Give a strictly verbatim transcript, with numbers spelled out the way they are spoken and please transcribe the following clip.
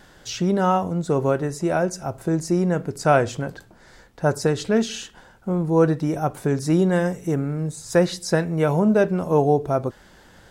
China, und so wurde sie als Apfelsine bezeichnet. Tatsächlich wurde die Apfelsine im sechzehnten Jahrhundert in Europa bekannt.